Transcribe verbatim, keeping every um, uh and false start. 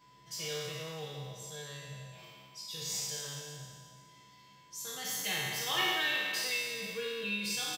deal with all, so it's just um, some escape. So I hope to bring you some